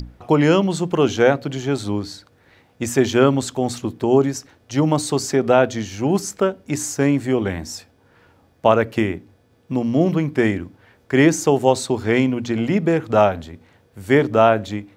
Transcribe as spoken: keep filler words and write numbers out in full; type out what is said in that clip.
Acolhamos o projeto de Jesus e sejamos construtores de uma sociedade justa e sem violência, para que, no mundo inteiro, cresça o vosso reino de liberdade, verdade